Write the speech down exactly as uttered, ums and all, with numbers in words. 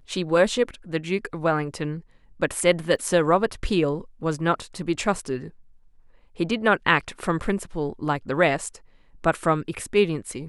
She worshipped the Duke of Wellington, but said that Sir Robert Peel was not to be trusted. He did not act from principle like the rest, but from expediency.